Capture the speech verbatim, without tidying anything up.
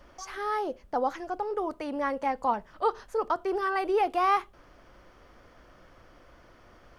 ใช่แต่ว่าฉันก็ต้องดูทีมงานแกก่อนเออสรุปเอาทีมงานอะไรดีอะแก